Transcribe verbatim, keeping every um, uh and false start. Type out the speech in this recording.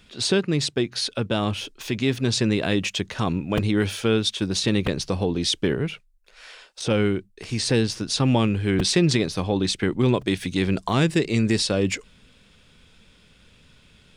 certainly speaks about forgiveness in the age to come when he refers to the sin against the Holy Spirit. So he says that someone who sins against the Holy Spirit will not be forgiven either in this age